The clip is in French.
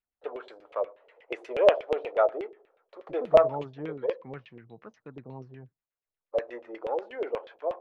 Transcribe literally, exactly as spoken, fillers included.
C'est beau chez une femme. Et c'est vrai, à chaque fois que j'ai regardé, toutes les Pourquoi des femmes grands que je yeux? Parce que moi, je, je vois pas c'est quoi des grands yeux. bah, des, des grands yeux, genre, je sais pas.